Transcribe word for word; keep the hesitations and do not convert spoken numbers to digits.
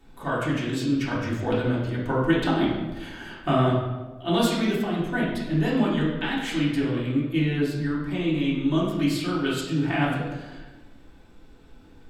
cartridges and charge you for them at the appropriate time. Uh, unless you read the fine print. And then what you're actually doing is you're paying a monthly service to have